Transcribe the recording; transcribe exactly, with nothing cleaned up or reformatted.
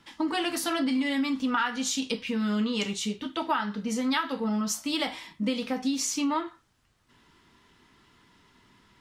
con quelli che sono degli elementi magici e più onirici, tutto quanto disegnato con uno stile delicatissimo